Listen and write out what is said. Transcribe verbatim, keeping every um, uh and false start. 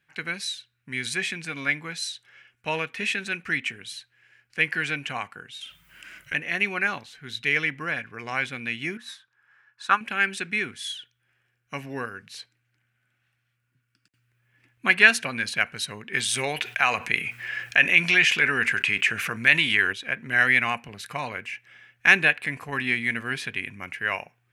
activists, musicians and linguists, politicians and preachers, thinkers and talkers, and anyone else whose daily bread relies on the use, sometimes abuse, of words. My guest on this episode is Zsolt Alapi, an English literature teacher for many years at Marianopolis College and at Concordia University in Montreal.